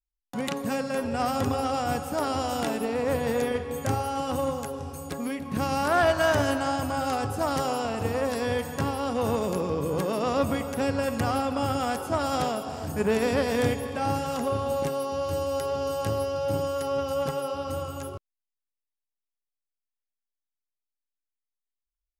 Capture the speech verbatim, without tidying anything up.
विठ्ठल नामाचा रेटा हो, विठ्ठल नामाचा रेटा हो, विठ्ठल नामाचा रेटा हो।